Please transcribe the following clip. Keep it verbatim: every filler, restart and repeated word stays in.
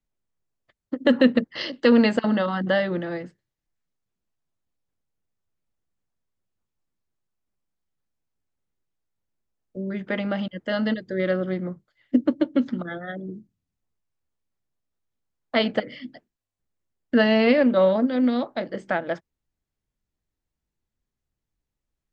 Te unes a una banda de una vez. Uy, pero imagínate donde no tuvieras ritmo. Mal. Ahí te... Eh, no, no, no. Ahí están las...